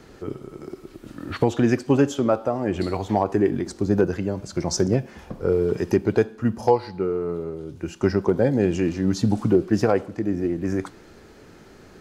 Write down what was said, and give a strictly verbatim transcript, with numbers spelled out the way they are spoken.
Euh, je pense que les exposés de ce matin, et j'ai malheureusement raté l'exposé d'Adrien parce que j'enseignais, euh, étaient peut-être plus proches de, de ce que je connais, mais j'ai eu aussi beaucoup de plaisir à écouter les, les exposés.